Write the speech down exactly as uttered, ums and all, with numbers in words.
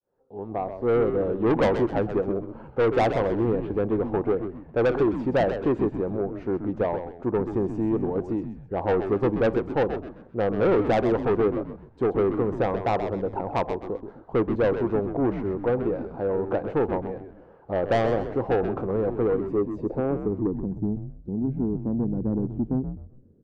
我们把所有的有稿素材节目都加上了鹰眼时间这个后缀，大家可以期待这些节目是比较注重信息逻辑，然后节奏比较紧凑的。那没有加这个后缀的，就会更像大部分的谈话博客，会比较注重故事、观点还有感受方面。呃，当然了，之后我们可能也会有一些其他形式的创新，总之是方便大家的区分。